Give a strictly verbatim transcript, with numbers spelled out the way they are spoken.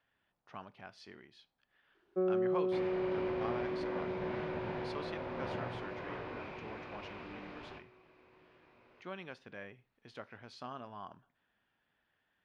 TraumaCast series. I'm your host, Doctor Bala Akselrod, Associate Professor of Surgery at George Washington University. Joining us today is Doctor Hassan Alam.